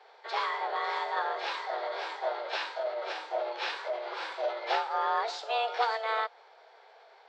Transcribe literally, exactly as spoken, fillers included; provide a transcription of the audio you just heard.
جواب ناش میکنم